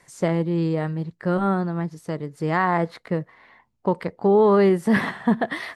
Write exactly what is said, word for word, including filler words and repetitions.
série americana, mais de série asiática, qualquer coisa.